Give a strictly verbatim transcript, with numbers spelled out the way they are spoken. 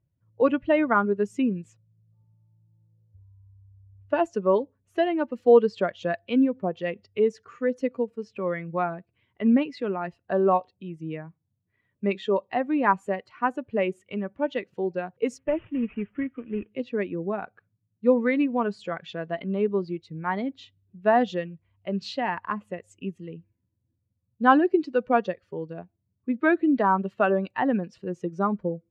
or to play around with the scenes. First of all, setting up a folder structure in your project is critical for storing work and makes your life a lot easier. Make sure every asset has a place in a project folder, especially if you frequently iterate your work. You'll really want a structure that enables you to manage, version, and share assets easily. Now look into the project folder. We've broken down the following elements for this example.